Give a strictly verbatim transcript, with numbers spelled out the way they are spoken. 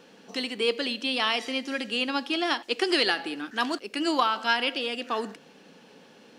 පෞද්ගලික දේපල ඊටේ ආයතනය තුලට ගේනවා කියලා එකඟ වෙලා තියෙනවා. නමුත් එකඟ වූ ආකාරයට එයාගේ පෞද්ගලික